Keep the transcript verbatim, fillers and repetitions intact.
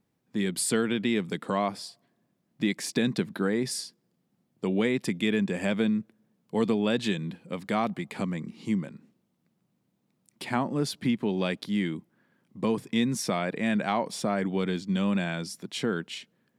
The absurdity of the cross, the extent of grace, the way to get into heaven, or the legend of God becoming human. Countless people like you, both inside and outside what is known as the church,